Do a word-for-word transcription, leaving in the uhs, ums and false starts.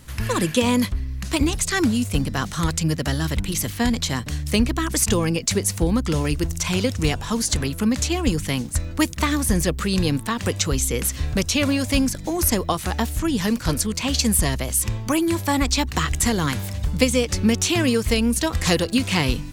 Not again. But next time you think about parting with a beloved piece of furniture, think about restoring it to its former glory with tailored reupholstery from Material Things. With thousands of premium fabric choices, Material Things also offer a free home consultation service. Bring your furniture back to life. Visit material things dot co dot U K.